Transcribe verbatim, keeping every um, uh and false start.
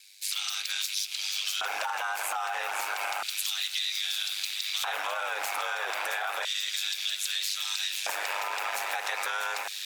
An deiner Zeit zwei Gänge, ein Rhythmus der Wege mit sich weit. Verkettet